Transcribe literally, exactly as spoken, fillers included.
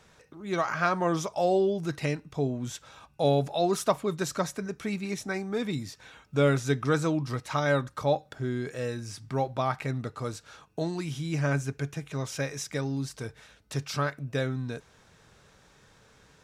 you know, it hammers all the tent poles of all the stuff we've discussed in the previous nine movies. There's the grizzled retired cop who is brought back in because only he has the particular set of skills to, to track down the